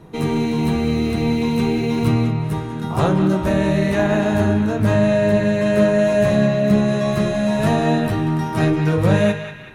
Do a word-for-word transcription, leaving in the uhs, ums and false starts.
On the bay and the man